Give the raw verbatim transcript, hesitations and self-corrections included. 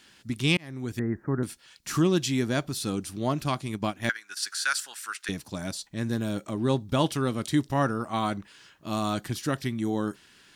began with a sort of trilogy of episodes, one talking about having the successful first day of class, and then a, a real belter of a two-parter on uh, constructing your